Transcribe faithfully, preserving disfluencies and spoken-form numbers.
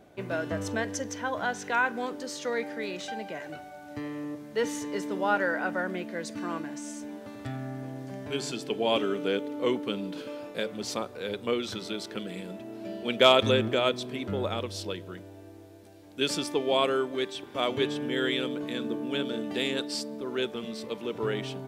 rainbow that's meant to tell us God won't destroy creation again. This is the water of our Maker's promise. This is the water that opened at, Messiah, at Moses' command when God led God's people out of slavery. This is the water which, by which Miriam and the women danced the rhythms of liberation.